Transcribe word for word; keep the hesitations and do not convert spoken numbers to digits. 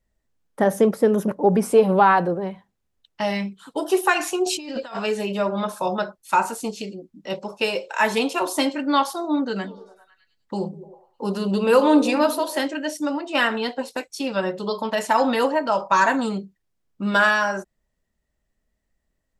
Tá sempre sendo observado, né? É. O que faz sentido, talvez aí de alguma forma faça sentido, é porque a gente é o centro do nosso mundo, né? Tipo, o do, do meu mundinho, eu sou o centro desse meu mundinho, é a minha perspectiva, né? Tudo acontece ao meu redor, para mim. Mas